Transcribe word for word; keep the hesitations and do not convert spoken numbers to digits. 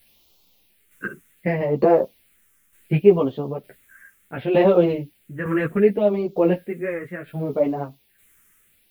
হ্যাঁ হ্যাঁ, এটা ঠিকই বলেছো, বাট আসলে ওই যেমন এখনই তো আমি কলেজ থেকে এসে আর সময় পাই না।